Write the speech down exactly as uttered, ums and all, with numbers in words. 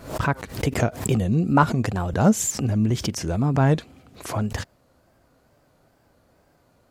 PraktikerInnen machen genau das, nämlich die Zusammenarbeit von